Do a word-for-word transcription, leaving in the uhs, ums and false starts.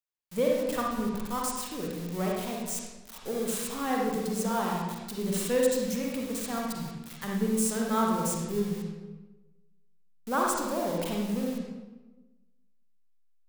Then the company passed through it in great haste, all afire with a desire to be the first to drink of the fountain and win so marvellous a boon. Last of all came Bloom.